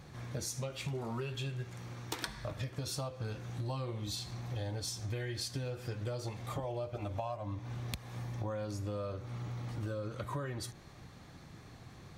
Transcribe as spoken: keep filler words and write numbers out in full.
It's much more rigid. I picked this up at Lowe's and it's very stiff. It doesn't curl up in the bottom, whereas the the aquariums